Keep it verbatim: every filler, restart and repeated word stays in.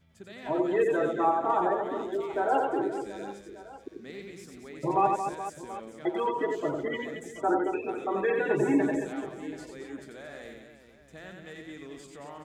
Today, I want to say maybe some ways to make sense to a couple of minutes later today tend maybe a little strong.